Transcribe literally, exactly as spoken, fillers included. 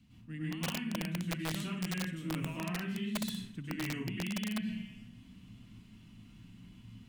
Remind them to be subject to authorities, to be obedient,